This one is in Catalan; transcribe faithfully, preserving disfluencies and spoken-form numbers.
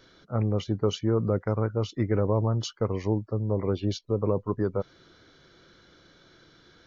en la situació de càrregues i gravàmens que resulten del registre de la propietat.